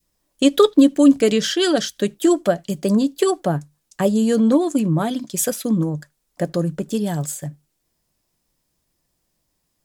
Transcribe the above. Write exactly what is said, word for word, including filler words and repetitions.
И тут Непунька решила, что Тюпа – это не Тюпа, а ее новый маленький сосунок, который потерялся.